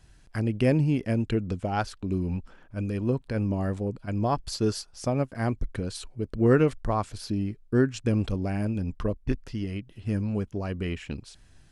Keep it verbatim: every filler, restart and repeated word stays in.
And again he entered the vast gloom, and they looked and marveled, and Mopsus, son of Ampycus, with word of prophecy, urged them to land and propitiate him with libations.